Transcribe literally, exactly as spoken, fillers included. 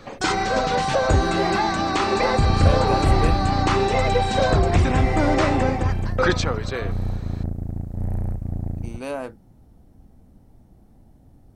그렇죠. 이제 네.